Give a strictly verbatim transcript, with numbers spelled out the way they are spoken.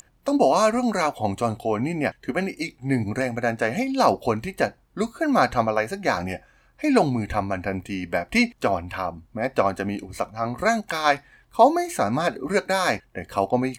ต้องบอกว่าเรื่องราวของจอห์นโคนี่เนี่ยถือเป็นอีกหนึ่งแรงบันดาลใจให้เหล่าคนที่จะลุกขึ้นมาทำอะไรสักอย่างเนี่ยให้ลงมือทำมันทันทีแบบที่จอห์นทำแม้จอห์นจะมีอุปสรรคทางร่างกายเขาไม่สามารถเลือกได้แต่เขาก็ไม่